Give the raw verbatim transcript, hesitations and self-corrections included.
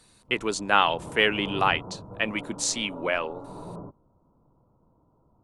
It was now fairly light, and we could see well.